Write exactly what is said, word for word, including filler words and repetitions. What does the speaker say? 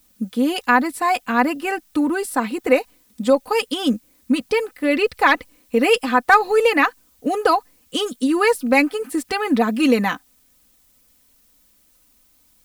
ᱜᱮᱼᱟᱨᱮ ᱥᱟᱭ ᱟᱨᱮ ᱜᱮᱞ ᱛᱩᱨᱩᱭ ᱥᱟᱹᱦᱤᱛ ᱨᱮ ᱡᱚᱠᱷᱮᱡ ᱤᱧ ᱢᱤᱫᱴᱟᱝ ᱠᱨᱮᱰᱤᱴ ᱠᱟᱨᱰ ᱨᱮᱡ ᱦᱟᱛᱟᱣ ᱦᱩᱭ ᱞᱮᱱᱟ ᱩᱱᱫᱚ ᱤᱧ ᱤᱭᱩ ᱮᱥ ᱵᱮᱝᱠᱤᱝ ᱥᱤᱥᱴᱮᱢᱤᱧ ᱨᱟᱹᱜᱤ ᱞᱮᱱᱟ ᱾